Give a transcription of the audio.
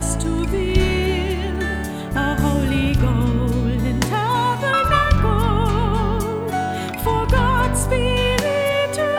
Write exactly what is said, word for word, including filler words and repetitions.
to build a holy golden tabernacle for God's Spirit.